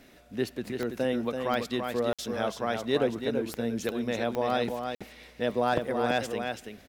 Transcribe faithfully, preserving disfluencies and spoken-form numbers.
this particular thing, what Christ did for us and how Christ did overcome those things, that we may have life and have life everlasting.